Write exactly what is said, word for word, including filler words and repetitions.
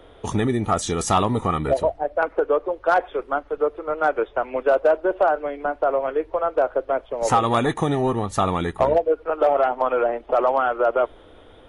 اخ نمیدین پس چرا؟ سلام میکنم بهتون. اصلا صداتون قطع شد، من صداتون رو نداشتم. مجدد بفرمایید. من سلام علیک کنم در خدمت شما. سلام علیک کنیم قربان. سلام علیک کنیم. آقا بسم الله الرحمن الرحیم. سلام و عرض ادب